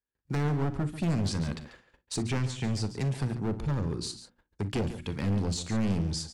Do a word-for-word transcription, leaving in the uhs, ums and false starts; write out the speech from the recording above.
There were perfumes in it, suggestions of infinite repose, the gift of endless dreams.